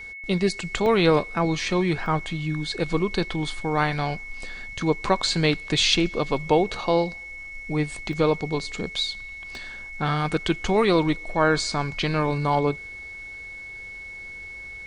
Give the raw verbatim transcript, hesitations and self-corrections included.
In this tutorial I will show you how to use Evolute tools for Rhino to approximate the shape of a boat hull with developable strips. Uh, the tutorial requires some general knowledge.